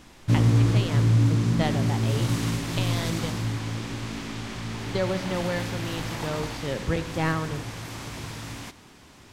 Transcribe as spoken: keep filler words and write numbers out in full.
at six A M instead of at eight, and there was nowhere for me to go to break down and